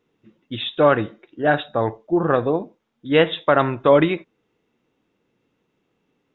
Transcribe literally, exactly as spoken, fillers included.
històric llast del corredor i és peremptori